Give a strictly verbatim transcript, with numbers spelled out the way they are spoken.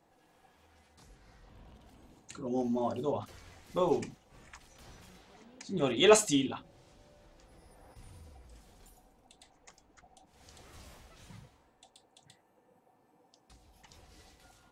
Come on, muori, dove va? Boom. Signori, e la stilla.